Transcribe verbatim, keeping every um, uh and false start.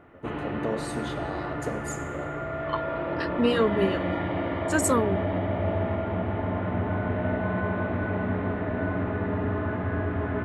你碰到树下这样子的？没有没有，这种